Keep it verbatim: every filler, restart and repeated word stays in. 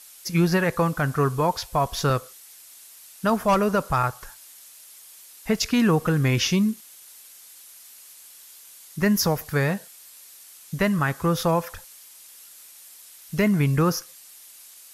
user account control box pops up. Now follow the path. H key local machine, then software, then Microsoft, then Windows,